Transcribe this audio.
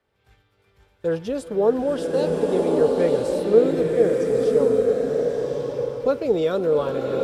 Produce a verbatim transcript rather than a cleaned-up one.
There's just one more step to giving your pig a smooth appearance as shown. Clipping the underline of your